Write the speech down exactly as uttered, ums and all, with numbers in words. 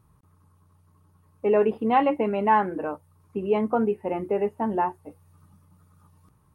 El original es de Menandro, si bien con diferente desenlace.